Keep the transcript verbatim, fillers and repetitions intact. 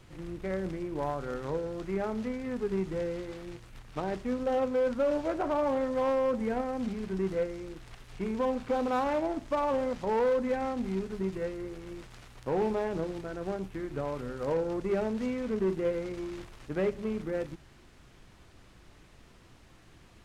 Carry me water, oh, de-um-de-oodly day. My true love lives over the holler, oh, de-um-de-oodly day. She won't come and I won't follow, oh, de-um-de-oodly day. Oh man, oh man, I want your daughter, oh, de-um-de-oodly day. To bake me bread.